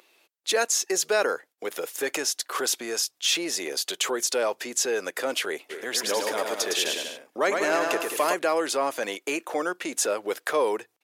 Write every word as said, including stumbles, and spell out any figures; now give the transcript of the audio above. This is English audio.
Jets is better. With the thickest, crispiest, cheesiest Detroit-style pizza in the country, there's, there's no, no competition. competition. Right, right now, now, get five dollars off any eight-corner pizza with code